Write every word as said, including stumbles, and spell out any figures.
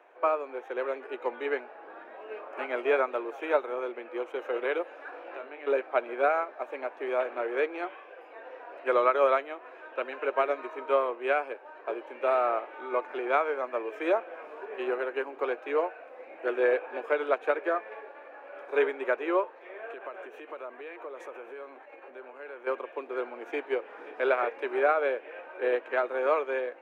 donde celebran y conviven en el Día de Andalucía, alrededor del veintiocho de febrero. También en la Hispanidad hacen actividades navideñas y a lo largo del año también preparan distintos viajes a distintas localidades de Andalucía, y yo creo que es un colectivo, el de Mujeres La Charca, reivindicativo, que participa también con la Asociación de Mujeres de otros puntos del municipio en las actividades eh, que alrededor de